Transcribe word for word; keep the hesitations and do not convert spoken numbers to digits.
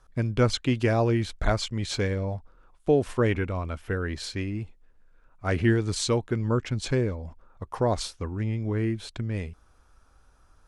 and dusky galleys past me sail, full freighted on a fairy sea. I hear the silken merchants hail across the ringing waves to me.